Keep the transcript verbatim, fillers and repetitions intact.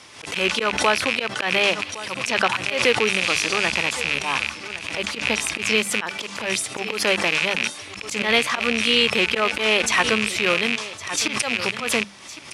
대기업과 소기업 간의 격차가 확대되고 있는 것으로 나타났습니다. 에퀴팩스 비즈니스 마켓펄스 보고서에 따르면 지난해 사 분기 대기업의 자금 수요는 칠 점 구 퍼센트